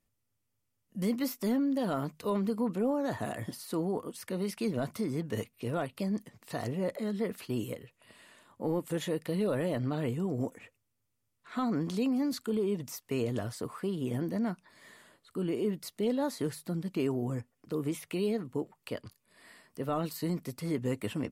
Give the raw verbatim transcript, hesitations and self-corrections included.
Vi bestämde att om det går bra det här så ska vi skriva tio böcker, varken färre eller fler, och försöka göra en varje år. Handlingen skulle utspelas och skeendena skulle utspelas just under det år då vi skrev boken. Det var alltså inte tio böcker som vi